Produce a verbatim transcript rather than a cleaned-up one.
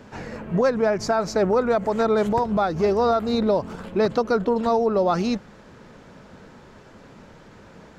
Vuelve a alzarse, vuelve a ponerle en bomba. Llegó Danilo, le toca el turno a Hulo, bajito.